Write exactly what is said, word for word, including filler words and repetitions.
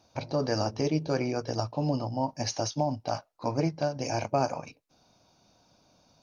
Parto de la teritorio de la komunumo estas monta, kovrita de arbaroj.